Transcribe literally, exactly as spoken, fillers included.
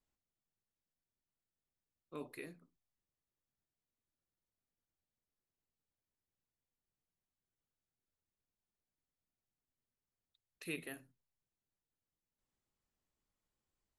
Okay. ठीक है।